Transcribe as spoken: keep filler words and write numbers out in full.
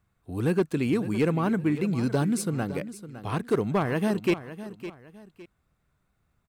உலகத்திலேயே உயரமான பில்டிங் இதுதான்னு சொன்னாங்க. பார்க்க ரொம்ப அழகா இருக்கே.